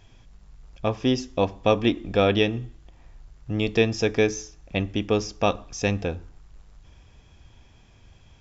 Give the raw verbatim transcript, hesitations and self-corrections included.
Office of Public Guardian, Newton Circus and People's Park Centre.